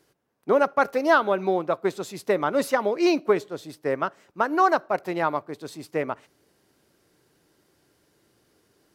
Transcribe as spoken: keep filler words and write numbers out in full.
Non apparteniamo al mondo, a questo sistema, noi siamo in questo sistema, ma non apparteniamo a questo sistema.